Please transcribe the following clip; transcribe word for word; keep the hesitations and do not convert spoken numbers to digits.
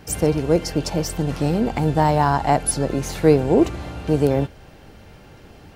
It's thirty weeks, we test them again and they are absolutely thrilled with their